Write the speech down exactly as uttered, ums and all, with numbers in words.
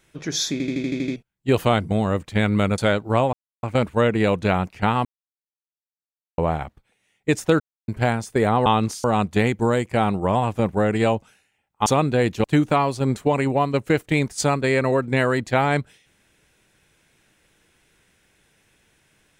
You'll find more of ten minutes at relevant radio dot com app. It's thirteen past the hour on, on Daybreak on Relevant Radio. On Sunday, two thousand twenty-one, the fifteenth Sunday in Ordinary Time.